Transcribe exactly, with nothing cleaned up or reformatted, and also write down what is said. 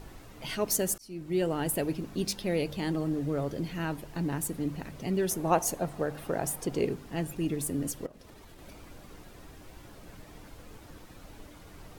helps us to realize that we can each carry a candle in the world and have a massive impact. And there's lots of work for us to do as leaders in this world.